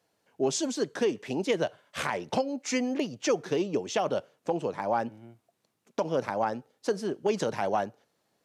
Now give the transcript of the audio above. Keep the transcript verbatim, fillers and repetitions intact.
我是不是可以凭借着海空军力就可以有效的封锁台湾、恫吓台湾，甚至威慑台湾？